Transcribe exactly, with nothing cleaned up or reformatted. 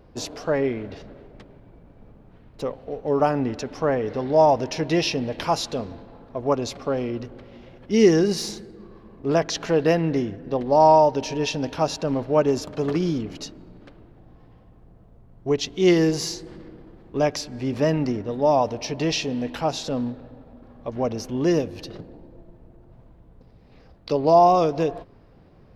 is prayed, to orandi, to pray, the law, the tradition, the custom of what is prayed, is lex credendi, the law, the tradition, the custom of what is believed, which is lex vivendi, the law, the tradition, the custom of what is lived. The law, the